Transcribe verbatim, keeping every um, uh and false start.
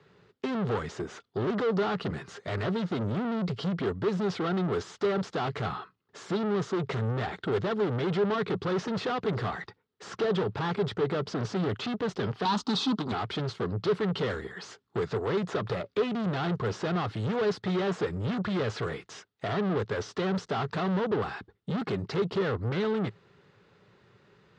Invoices, legal documents, and everything you need to keep your business running with Stamps dot com. Seamlessly connect with every major marketplace and shopping cart. Schedule package pickups and see your cheapest and fastest shipping options from different carriers, with rates up to eighty-nine percent off U S P S and U P S rates. And with the Stamps dot com mobile app, you can take care of mailing